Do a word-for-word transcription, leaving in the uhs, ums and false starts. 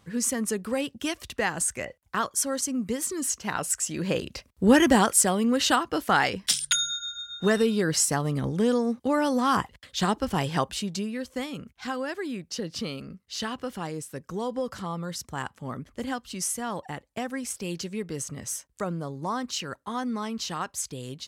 who sends a great gift basket? Outsourcing business tasks you hate? What about selling with Shopify? Whether you're selling a little or a lot, Shopify helps you do your thing, however you cha-ching. Shopify is the global commerce platform that helps you sell at every stage of your business. From the launch your online shop stage